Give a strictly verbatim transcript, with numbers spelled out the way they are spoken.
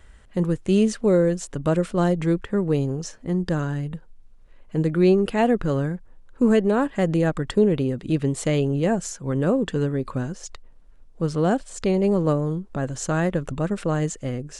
And with these words the butterfly drooped her wings and died, and the green caterpillar, who had not had the opportunity of even saying yes or no to the request, was left standing alone by the side of the butterfly's eggs.